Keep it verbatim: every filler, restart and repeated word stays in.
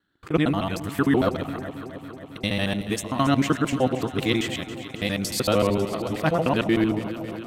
And this I'm sure application. And so I want to do